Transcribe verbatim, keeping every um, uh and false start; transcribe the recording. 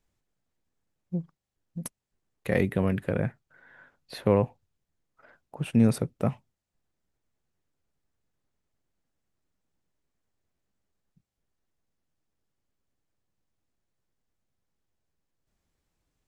क्या ही कमेंट करे, छोड़ो, कुछ नहीं हो सकता।